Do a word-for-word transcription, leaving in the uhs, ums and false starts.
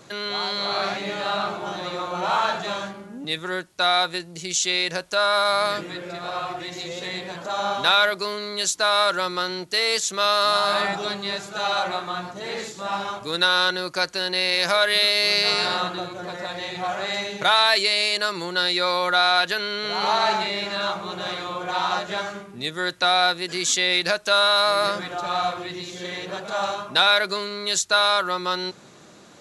Nivrta vidhishedhata Nargunyasta ramante sma Gunanukatane hare Prayena munayo rajan Nivrta vidhishedhata Nargunyasta ramante